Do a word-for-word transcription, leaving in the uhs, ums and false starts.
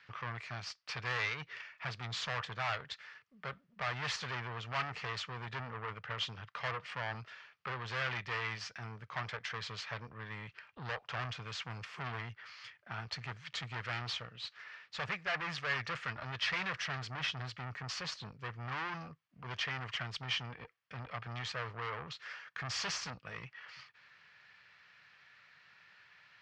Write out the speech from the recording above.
The coronacast today has been sorted out, but by yesterday there was one case where they didn't know where the person had caught it from, but it was early days and the contact tracers hadn't really locked onto this one fully uh, to give to give answers. So I think that is very different, and the chain of transmission has been consistent. They've known the chain of transmission in, up in New South Wales consistently.